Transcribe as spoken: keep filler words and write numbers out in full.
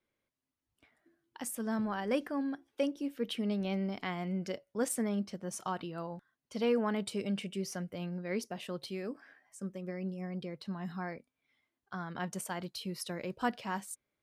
Assalamu alaikum. Thank you for tuning in and listening to this audio. Today I wanted to introduce something very special to you, something very near and dear to my heart. Um, I've decided to start a podcast.